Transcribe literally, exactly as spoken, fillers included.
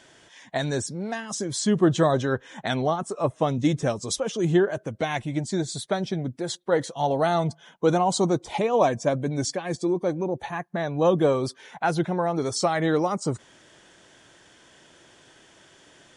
and this massive supercharger and lots of fun details, especially here at the back. You can see the suspension with disc brakes all around, but then also the taillights have been disguised to look like little Pac-Man logos. As we come around to the side here, lots of